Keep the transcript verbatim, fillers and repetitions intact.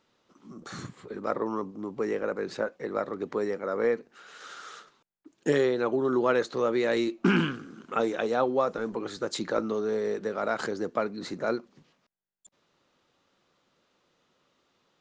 El barro uno no puede llegar a pensar, el barro que puede llegar a ver. Eh, en algunos lugares todavía hay, hay, hay agua, también porque se está achicando de, de garajes, de parkings y tal.